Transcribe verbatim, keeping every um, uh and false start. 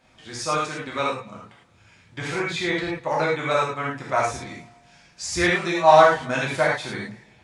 research and development, differentiated product development capacity, state-of-the-art manufacturing,